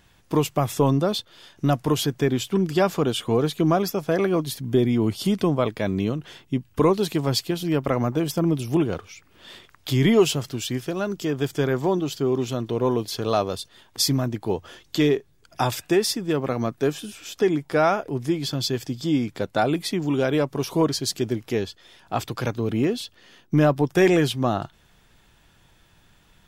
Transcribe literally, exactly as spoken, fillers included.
προσπαθώντας να προσετεριστούν διάφορες χώρες, και μάλιστα θα έλεγα ότι στην περιοχή των Βαλκανίων οι πρώτες και βασικές του διαπραγματεύσεις ήταν με τους Βούλγαρους. Κυρίως αυτούς ήθελαν και δευτερευόντως θεωρούσαν το ρόλο της Ελλάδας σημαντικό. Και αυτές οι διαπραγματεύσεις τους τελικά οδήγησαν σε ευτική κατάληξη. Η Βουλγαρία προσχώρησε στις κεντρικές αυτοκρατορίες με αποτέλεσμα